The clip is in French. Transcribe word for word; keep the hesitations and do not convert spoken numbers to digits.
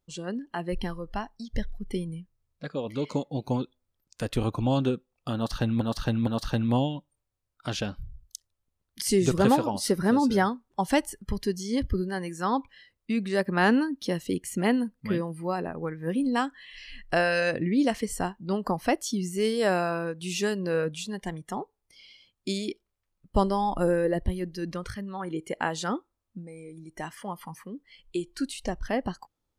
jeûne avec un repas hyper protéiné. D'accord, donc on, on, tu recommandes un entraînement, un entraînement, un entraînement à jeun. C'est de vraiment, c'est vraiment c'est... bien. En fait, pour te dire, pour donner un exemple, Hugh Jackman, qui a fait X-Men, que ouais. on voit à la Wolverine là, euh, lui, il a fait ça. Donc en fait, il faisait euh, du jeûne, euh, du jeûne intermittent, et pendant euh, la période de, d'entraînement, il était à jeun, mais il était à fond, à fond, à fond. Et tout de suite après, par contre,